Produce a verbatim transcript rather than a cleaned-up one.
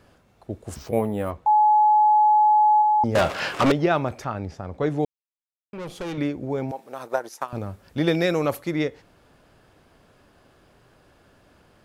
kukufonya. Amejaa matani sana. Kwa hivyo Swahili uwe na hadhari sana. Lile neno unafikirie